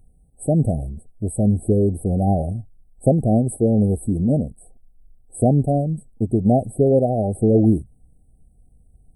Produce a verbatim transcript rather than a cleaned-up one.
Sometimes the sun showed for an hour, sometimes for only a few minutes. Sometimes it did not show at all for a week.